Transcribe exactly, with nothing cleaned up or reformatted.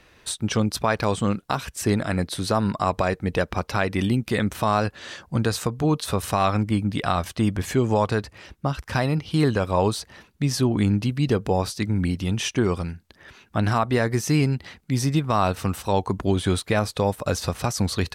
schon zweitausendachtzehn eine Zusammenarbeit mit der Partei Die Linke empfahl und das Verbotsverfahren gegen die AfD befürwortet, macht keinen Hehl daraus, wieso ihn die widerborstigen Medien stören. Man habe ja gesehen, wie sie die Wahl von Frauke Brosius-Gersdorf als Verfassungsrichterin